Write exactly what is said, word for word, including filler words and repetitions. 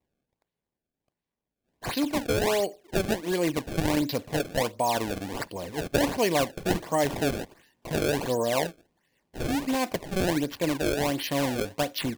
Supergirl isn't really the point to put her body in this place. It's basically like Big Crisis, Cold Girl. He's not the coin that's going to go around showing your butt cheeks